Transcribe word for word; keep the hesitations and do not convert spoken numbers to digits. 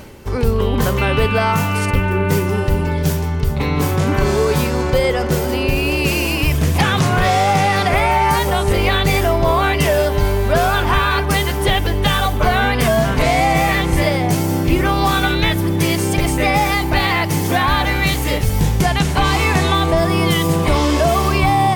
Remember it lost in the reed. Oh, you better believe I'm a redhead. Don't say I need to warn you. Run hard with the temper that'll burn you. Head said you don't wanna mess with this. Take a step back and try to resist. Got a fire in my belly that's